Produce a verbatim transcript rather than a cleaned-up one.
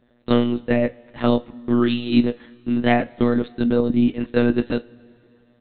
lungs that help breathe, that sort of stability instead of just a